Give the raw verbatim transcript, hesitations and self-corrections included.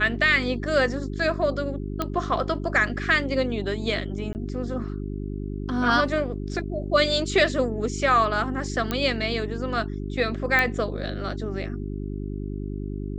完蛋一个，就是最后都都不好，都不敢看这个女的眼睛，就是。然后就最后婚姻确实无效了，他什么也没有，就这么卷铺盖走人了，就这样。